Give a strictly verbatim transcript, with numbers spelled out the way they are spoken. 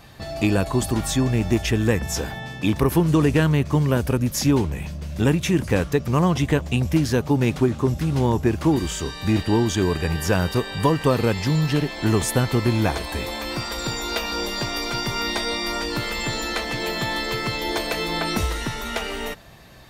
e la costruzione d'eccellenza, il profondo legame con la tradizione, la ricerca tecnologica intesa come quel continuo percorso virtuoso e organizzato volto a raggiungere lo stato dell'arte.